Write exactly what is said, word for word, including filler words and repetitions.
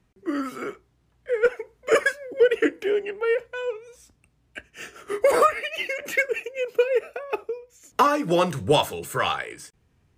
What are you doing in my house? What are you doing in my house? I want waffle fries.